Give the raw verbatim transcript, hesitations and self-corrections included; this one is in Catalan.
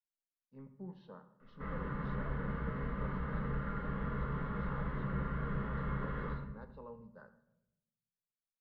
Impulsa i supervisa els tràmits administratius necessaris per als agents assignats a la unitat.